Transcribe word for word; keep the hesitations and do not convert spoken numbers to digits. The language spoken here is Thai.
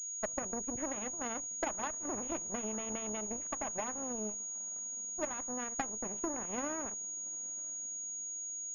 แบบเปิดดู Pinterest นะแบบว่าหนูเห็นในในในนั้นที่เขาแบบว่ามีเวลางานแต่งสวยๆอ่ะ